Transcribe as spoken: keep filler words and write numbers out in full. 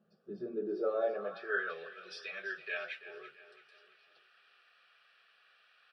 is in the design and material of the standard dashboard.